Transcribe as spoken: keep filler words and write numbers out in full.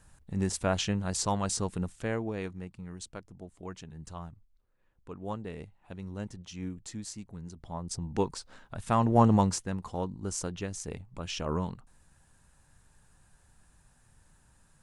In this fashion, I saw myself in a fair way of making a respectable fortune in time. But one day, having lent a Jew two sequins upon some books, I found one amongst them called Le Sagesse by Charron.